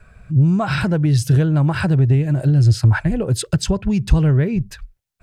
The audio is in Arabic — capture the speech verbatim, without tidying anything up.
ما حدا بيستغلنا، ما حدا بيضايقنا الا اذا سمحنا له. it's, it's what we tolerate.